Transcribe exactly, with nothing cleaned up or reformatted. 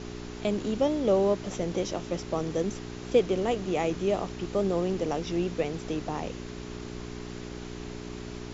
An even lower percentage of respondents said they like the idea of people knowing the luxury brands they buy.